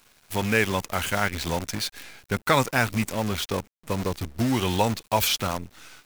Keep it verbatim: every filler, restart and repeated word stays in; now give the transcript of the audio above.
van Nederland agrarisch land is, dan kan het eigenlijk niet anders dat, dan dat de boeren land afstaan